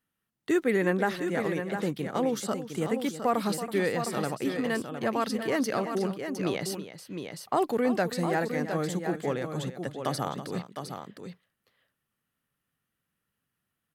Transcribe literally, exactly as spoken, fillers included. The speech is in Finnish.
Tyypillinen lähtijä oli etenkin alussa tietenkin parhaassa työiässä oleva ihminen ja varsinkin ensi alkuun mies. Alkuryntäyksen jälkeen toi sukupuolijako sitten tasaantui.